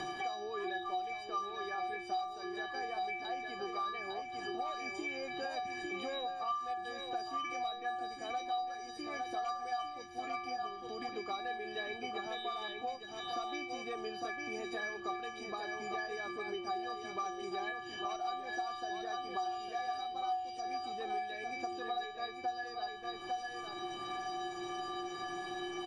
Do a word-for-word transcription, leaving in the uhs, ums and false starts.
का हो, इलेक्ट्रॉनिक्स का हो या फिर साज सज्जा का या मिठाई की दुकानें हो, वो इसी एक जो आप मैं जो इस तस्वीर के माध्यम से दिखाना चाहूँगा, इसी एक सड़क में आपको पूरी की पूरी दुकानें मिल जाएंगी जहाँ पर आपको सभी चीजें मिल सकती हैं, चाहे वो कपड़े की बात की जाए या फिर मिठाइयों की बात की जाए और अन्य साज सज्जा की बात की जाए, यहाँ पर आपको सभी चीजें मिल जाएंगी। सबसे बड़ा इधर स्थल है